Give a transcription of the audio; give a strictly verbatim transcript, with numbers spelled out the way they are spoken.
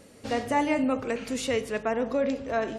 და ძალიან მოკლედ თუ შეიძლება, როგორი